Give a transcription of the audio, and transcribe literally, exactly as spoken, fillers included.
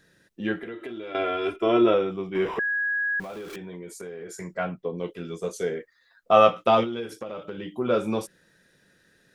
Yo creo que la, todos los videojuegos de Mario tienen ese, ese encanto, ¿no? Que los hace adaptables para películas. No